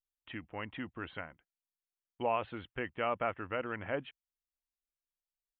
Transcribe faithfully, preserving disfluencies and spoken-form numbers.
two point two percent. Losses picked up after veteran hedge